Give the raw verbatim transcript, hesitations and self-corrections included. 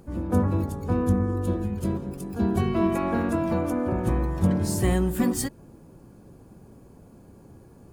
San Francisco.